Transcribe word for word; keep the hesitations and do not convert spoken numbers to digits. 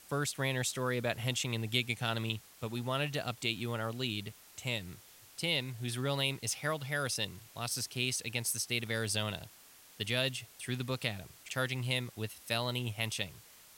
first Ranter story about henching in the gig economy, but we wanted to update you on our lead, Tim. Tim, whose real name is Harold Harrison, lost his case against the state of Arizona. The judge threw the book at him, charging him with felony henching.